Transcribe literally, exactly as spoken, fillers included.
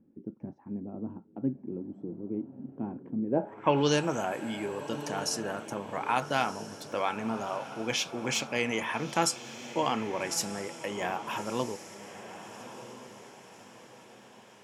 dadkaas xanibaadaha adag lagu soo rogay qaar kamid ah howlwadeennada iyo dadka sida tabarucaada ama mutadawacnimada uga uga shaqeynaya xaruntaas oo aan waraysanay ayaa hadalladu